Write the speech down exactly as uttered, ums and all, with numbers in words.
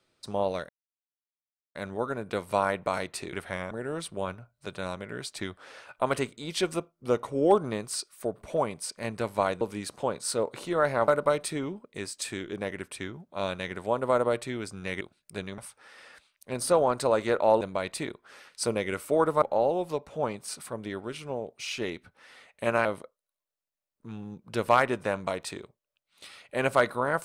smaller. And we're going to divide by two. The numerator is one, the denominator is two. I'm going to take each of the, the coordinates for points and divide all of these points. So here I have divided by two is two, uh, negative two. Uh, negative one divided by two is negative, the numerator. And so on until I get all of them by two. So negative four divided by all of the points from the original shape, and I've mm, divided them by two. And if I graph